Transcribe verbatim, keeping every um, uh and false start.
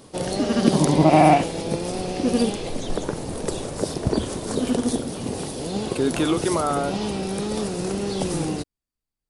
¿Qué, qué es lo que más